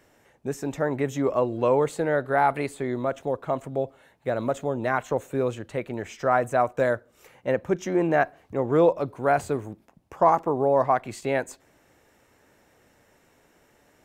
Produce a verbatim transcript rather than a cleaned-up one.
This in turn gives you a lower center of gravity, so you're much more comfortable. You got a much more natural feel as you're taking your strides out there. And it puts you in that, you know, real aggressive, proper roller hockey stance.